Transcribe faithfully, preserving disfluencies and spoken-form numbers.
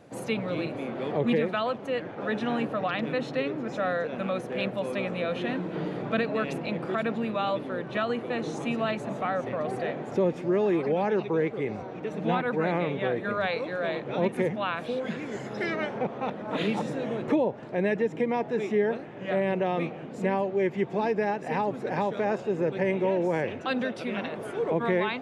Sting relief. Okay. We developed it originally for lionfish stings, which are the most painful sting in the ocean, but it works incredibly well for jellyfish, sea lice, and fire pearl stings. So it's really water breaking, water breaking. Yeah, you're right. You're right. It okay. Makes a splash. Cool. And that just came out this year. Yeah. And um, now, if you apply that, how how fast does the pain go away? Under two minutes. Okay.